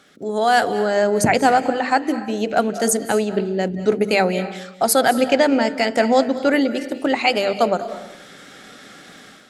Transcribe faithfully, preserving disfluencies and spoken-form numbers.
وهو و- وساعتها بقى كل حد بيبقى ملتزم قوي بال- بالدور بتاعه يعني. اصلا قبل كده ما كان كان هو الدكتور اللي بيكتب كل حاجه يعتبر.